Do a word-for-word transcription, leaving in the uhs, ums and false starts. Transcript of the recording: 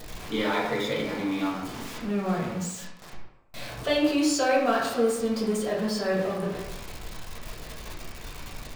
Yeah, I appreciate you having me on. No worries. Thank you so much for listening to this episode of the